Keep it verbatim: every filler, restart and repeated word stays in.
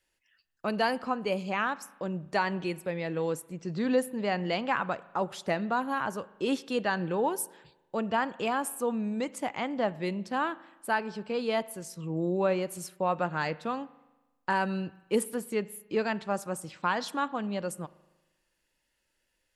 Und dann kommt der Herbst und dann geht's bei mir los. Die To-Do-Listen werden länger, aber auch stemmbarer. Also ich gehe dann los und dann erst so Mitte, Ende Winter sage ich, okay, jetzt ist Ruhe, jetzt ist Vorbereitung. Ähm, ist das jetzt irgendwas, was ich falsch mache und mir das noch